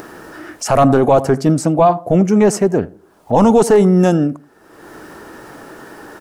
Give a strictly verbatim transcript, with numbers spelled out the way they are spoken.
사람들과 들짐승과 공중의 새들, 어느 곳에 있는